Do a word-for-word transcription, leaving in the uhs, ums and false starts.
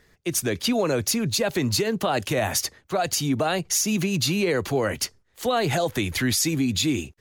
It's the Q one oh two Jeff and Jen podcast, brought to you by C V G Airport. Fly healthy through C V G.